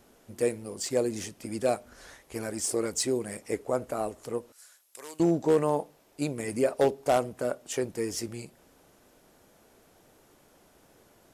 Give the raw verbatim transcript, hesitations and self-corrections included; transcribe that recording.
intendo sia la ricettività che la ristorazione e quant'altro, producono in media ottanta centesimi